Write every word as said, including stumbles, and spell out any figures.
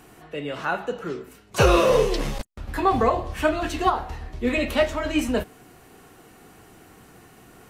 then you'll have the proof. Come on, bro, show me what you got. You're gonna catch one of these in the